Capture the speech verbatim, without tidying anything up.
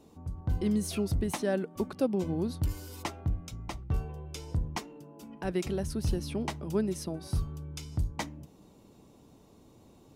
Émission spéciale Octobre Rose avec l'association Renaissance.